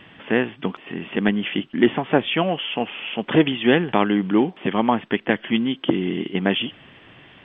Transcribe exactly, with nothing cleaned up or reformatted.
Donc c'est, c'est magnifique. Les sensations sont, sont très visuelles par le hublot. C'est vraiment un spectacle unique et, et magique.